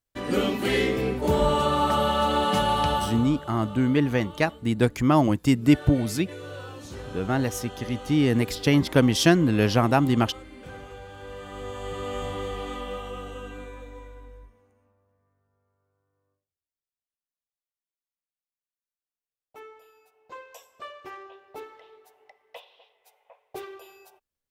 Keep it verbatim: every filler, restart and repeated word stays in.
En deux mille vingt-quatre, des documents ont été déposés devant la Security and Exchange Commission, le gendarme des marchés.